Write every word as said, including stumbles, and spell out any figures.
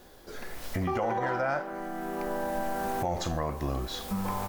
and you don't hear that, Lonesome Road Blues.